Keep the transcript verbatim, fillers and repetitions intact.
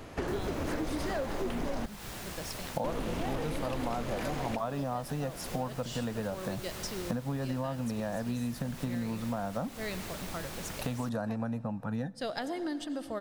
और वो सारा माल है वो हमारे यहाँ से ही एक्सपोर्ट करके लेके जाते हैं। इन्हें कोई दिमाग नहीं है। अभी रिसेंट की न्यूज़ में आया था कि कोई जानी मानी कंपनी है